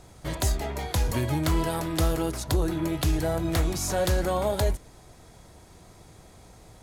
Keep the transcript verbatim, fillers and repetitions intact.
بمیرم برات گل میگیرم نی سر راهت.